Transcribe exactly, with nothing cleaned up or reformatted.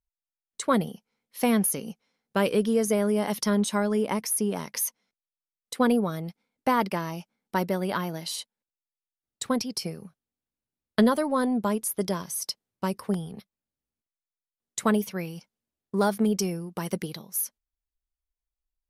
twenty. Fancy by Iggy Azalea Ftun Charlie X C X. twenty-one. Bad Guy by Billie Eilish. twenty-two. Another One Bites the Dust by Queen. twenty-three. Love Me Do by the Beatles.